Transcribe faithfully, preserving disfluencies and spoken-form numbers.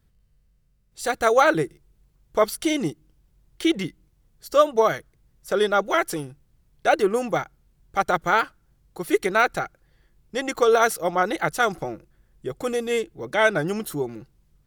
Shatta Wale, Pop Skinny, Kiddy, Stonebwoy, Selena Boateng, Daddy Lumba, Patapaa, Kofi Kinata, ne Nicholas Omane Achampong yɛ kunini wɔ Ghana nnwomtoɔ mu.